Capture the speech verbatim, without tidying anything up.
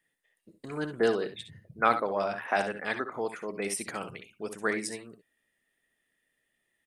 Inland village, Nagawa had an agricultural based economy, with raising